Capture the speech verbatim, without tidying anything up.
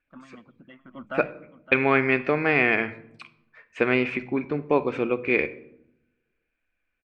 ¿Qué movimiento se te O dificulta? sea, el movimiento me, se me dificulta un poco, solo que